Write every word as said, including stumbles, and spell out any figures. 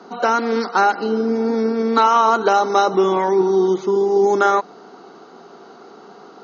أَإِنَّا لَمَبْعُوثُونَ